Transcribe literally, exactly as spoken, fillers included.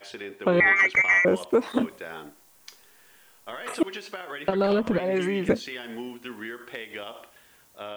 accident that will just pop up, float down. All right, so we're just about ready for coverage. You can see I moved the rear peg up.